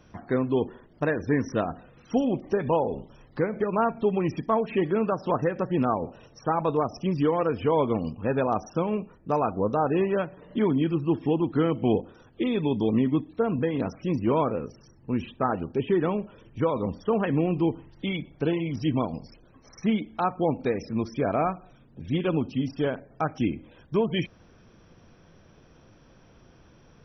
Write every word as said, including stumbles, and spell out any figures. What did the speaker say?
marcando presença. Futebol. Campeonato Municipal chegando à sua reta final. Sábado às quinze horas jogam Revelação da Lagoa da Areia e Unidos do Flor do Campo. E no domingo também às quinze horas, no estádio Teixeirão, jogam São Raimundo e Três Irmãos. Se acontece no Ceará, vira notícia aqui. Dos